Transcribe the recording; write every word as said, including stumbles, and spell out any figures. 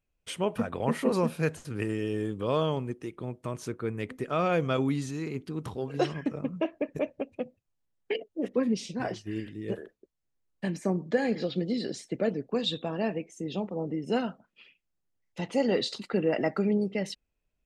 Franchement, pas grand-chose en fait, mais bon, on était content de se connecter. Ah, elle m'a whizzé et tout, trop bien. Putain. Ouais, mais je sais pas, Quel je- ça, délire. ça me semble dingue. Genre, je me dis, je, c'était pas de quoi je parlais avec ces gens pendant des heures. Enfin, tu sais, le- je trouve que le- la communication